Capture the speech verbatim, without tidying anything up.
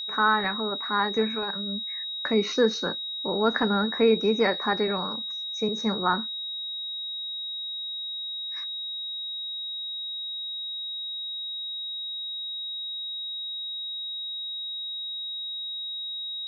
他，然后他就说嗯可以试试，我我可能可以理解他这种心情吧。